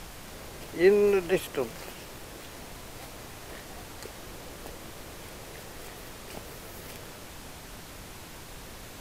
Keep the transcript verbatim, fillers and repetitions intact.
in the distance.